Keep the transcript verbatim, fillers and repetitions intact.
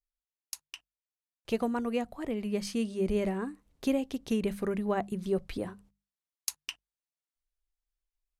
Kĩgomano gĩa kwarĩrĩria ciĩgiĩ rĩera kĩrekĩkĩire bũrũri wa Ethiopia.